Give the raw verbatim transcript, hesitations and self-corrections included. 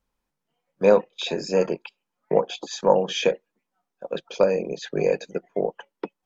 Melchizedek watched a small ship that was ploughing its way out of the port.